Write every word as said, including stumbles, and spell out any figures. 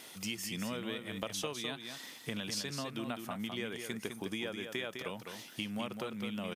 diecinueve en Varsovia, en el seno de una familia de gente judía de teatro y muerto en mil novecientos